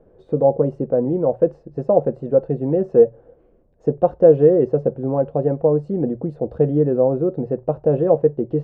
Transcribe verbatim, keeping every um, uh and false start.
ce dans quoi il s'épanouit. Mais en fait, c'est ça, en fait, si je dois te résumer, c'est, c'est de partager, et ça, c'est plus ou moins le troisième point aussi, mais du coup, ils sont très liés les uns aux autres, mais c'est de partager, en fait, les questions